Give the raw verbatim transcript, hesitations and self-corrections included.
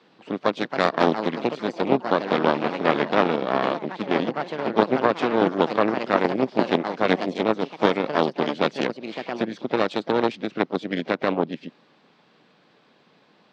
Astfel face ca autoritățile să nu poată lua măsura legală a închiderii împotriva acelor localuri care, nu funcțion- care funcționează fără autorizație. Se discută la această oră și despre posibilitatea modificării